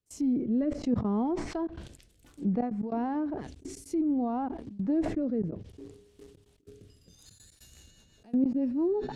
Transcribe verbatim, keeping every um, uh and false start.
si l'assurance d'avoir six mois de floraison. Amusez-vous